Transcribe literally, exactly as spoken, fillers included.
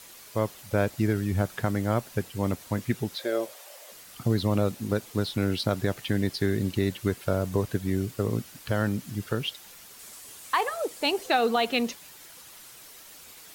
up that either of you have coming up that you want to point people to? I always want to let listeners have the opportunity to engage with uh, both of you. So, Taryn, you first. I don't think so. Like in